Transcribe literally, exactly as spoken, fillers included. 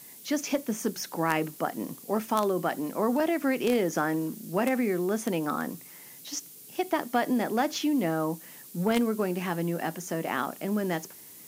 just hit the subscribe button or follow button or whatever it is on whatever you're listening on. Just hit that button that lets you know when we're going to have a new episode out and when that's